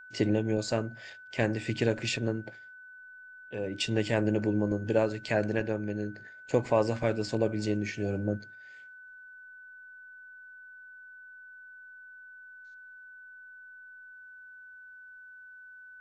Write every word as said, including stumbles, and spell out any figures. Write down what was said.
dinlemiyorsan kendi fikir akışının e, içinde kendini bulmanın, birazcık kendine dönmenin çok fazla faydası olabileceğini düşünüyorum ben.